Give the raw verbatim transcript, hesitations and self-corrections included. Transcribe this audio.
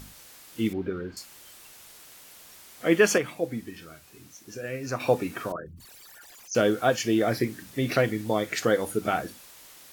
evildoers. Oh, he does say hobby vigilantes. It's a, it is a hobby crime. So actually, I think me claiming Mike straight off the bat is